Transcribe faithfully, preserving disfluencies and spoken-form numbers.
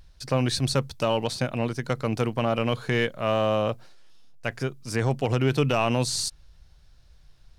Když jsem se ptal vlastně analytika Kanteru, pana Ranochy, a tak z jeho pohledu je to dáno s